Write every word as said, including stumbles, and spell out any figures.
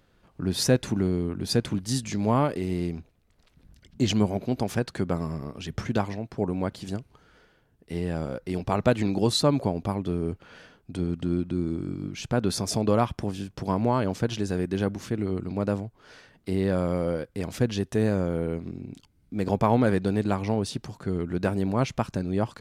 le sept ou le, le sept ou le dix du mois et, et je me rends compte en fait que ben, j'ai plus d'argent pour le mois qui vient. Et, euh, et on parle pas d'une grosse somme, quoi. On parle de, de, de, de, je sais pas, de cinq cents dollars pour, pour un mois. Et en fait, je les avais déjà bouffés le, le mois d'avant. Et, euh, et en fait, j'étais... Euh, mes grands-parents m'avaient donné de l'argent aussi pour que le dernier mois, je parte à New York